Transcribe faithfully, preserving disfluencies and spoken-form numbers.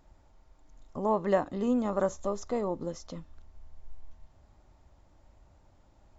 ловля линя в Ростовской области